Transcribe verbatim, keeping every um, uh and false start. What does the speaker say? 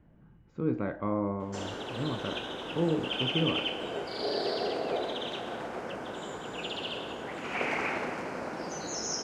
So it's like, uh, then I was like, oh, okay what?